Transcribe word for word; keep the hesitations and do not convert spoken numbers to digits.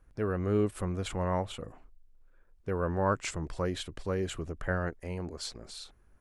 They were moved from this one also. They were marched from place to place with apparent aimlessness.